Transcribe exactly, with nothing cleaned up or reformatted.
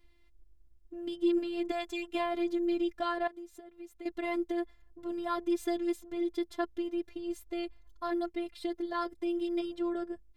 मिगी मेद ऐ जे गैरेज मेरी कारा दी सर्विस दे परैंत्त बुनियादी सर्विस बिल च छप्पी दी फीस ते अनअपेक्षत लागतें गी नेईं जोड़ग।